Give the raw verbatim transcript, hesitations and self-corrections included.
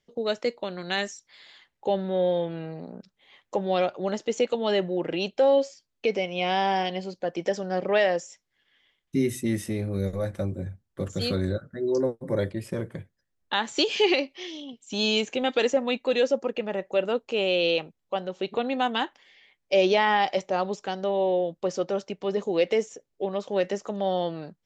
jugaste con unas como, mm, como una especie como de burritos que tenían en sus patitas unas ruedas. Sí, sí, sí, jugué bastante. Por Sí, casualidad, tengo uno por aquí cerca. ah, sí. Sí, es que me parece muy curioso porque me recuerdo que cuando fui con mi mamá, ella estaba buscando pues otros tipos de juguetes, unos juguetes como